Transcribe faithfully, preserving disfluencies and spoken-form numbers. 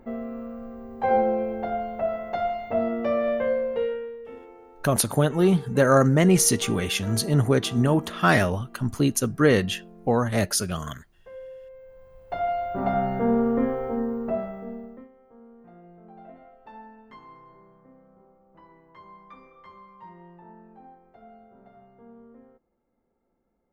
Consequently, there are many situations in which no tile completes a bridge or hexagon.